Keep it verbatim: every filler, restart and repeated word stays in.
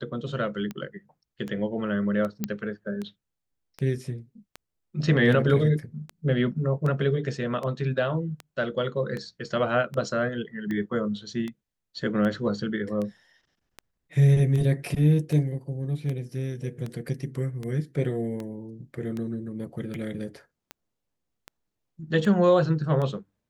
te cuento sobre la película, que, que tengo como la memoria bastante fresca de eso. Sí, sí, Sí, me vi una bastante película, presente. me vi una, una película que se llama Until Dawn, tal cual co- es, está baja- basada en el, en el videojuego. No sé si, si alguna vez jugaste el videojuego. Eh, mira que tengo como nociones de, de pronto qué tipo de juego es, pero, pero no, no, no me acuerdo la verdad. De hecho, es un juego bastante famoso.